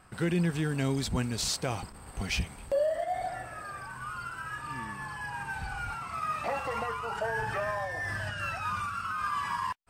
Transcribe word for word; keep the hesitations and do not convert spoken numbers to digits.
A good interviewer knows when to stop pushing. Put the microphone down!